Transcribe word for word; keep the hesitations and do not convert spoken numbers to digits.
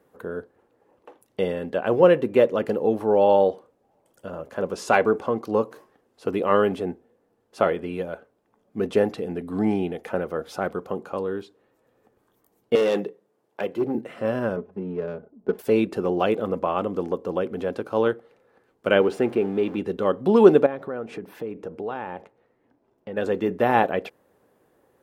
And I wanted to get like an overall uh, kind of a cyberpunk look. So the orange and, sorry, the uh, magenta and the green are kind of our cyberpunk colors. And I didn't have the uh, the fade to the light on the bottom, the the light magenta color. But I was thinking maybe the dark blue in the background should fade to black. And as I did that, I